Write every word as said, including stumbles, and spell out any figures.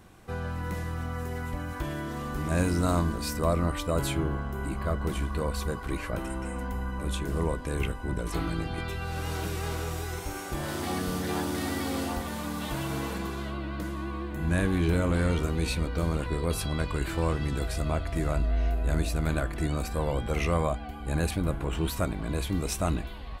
Ne znam stvarno šta ću i kako ću to sve prihvatiti. To će vrlo težak udar za mene biti. Ne bih želeo još da mislim o tome da koji god sam u nekoj formi dok sam aktivan, ja mislim da mene aktivnost ova održava, ja ne smijem da posustanem, ja ne smijem da stanem.